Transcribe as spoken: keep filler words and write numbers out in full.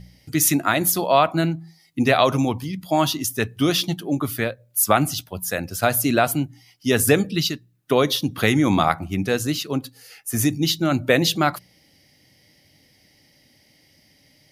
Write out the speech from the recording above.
ein bisschen einzuordnen. In der Automobilbranche ist der Durchschnitt ungefähr zwanzig Prozent. Das heißt, sie lassen hier sämtliche deutschen Premium-Marken hinter sich und sie sind nicht nur ein Benchmark